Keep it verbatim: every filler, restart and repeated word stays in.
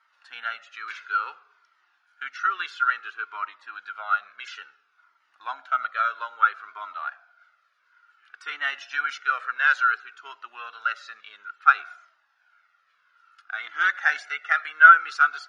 teenage Jewish girl who truly surrendered her body to a divine mission a long time ago, a long way from Bondi. A teenage Jewish girl from Nazareth who taught the world a lesson in faith. Uh, in her case, there can be no misunderstanding